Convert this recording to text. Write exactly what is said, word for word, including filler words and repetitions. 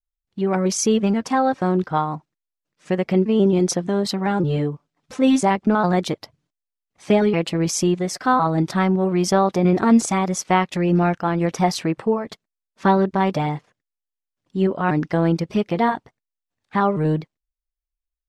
You are receiving a telephone call. For the convenience of those around you, please acknowledge it. Failure to receive this call in time will result in an unsatisfactory mark on your test report, followed by death. You aren't going to pick it up? How rude.